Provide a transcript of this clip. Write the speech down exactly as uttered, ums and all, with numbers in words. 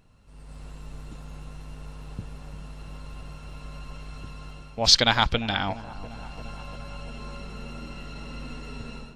What's going to happen now?